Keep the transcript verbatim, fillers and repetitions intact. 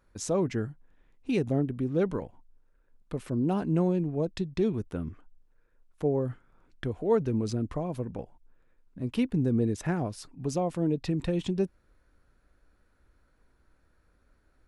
A soldier, he had learned to be liberal, but from not knowing what to do with them. For to hoard them was unprofitable, and keeping them in his house was offering a temptation to